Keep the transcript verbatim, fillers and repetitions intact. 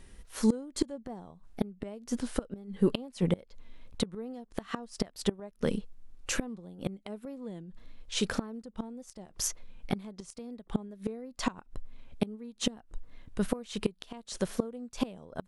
flew to the bell and begged the footman who answered it to bring up the house steps directly. Trembling in every limb, she climbed upon the steps and had to stand upon the very top and reach up before she could catch the floating tail of